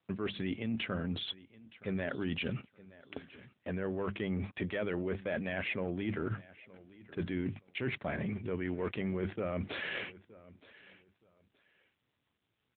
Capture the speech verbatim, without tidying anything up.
university interns in that region, and they're working together with that national leader to do church planning. They'll be working with um,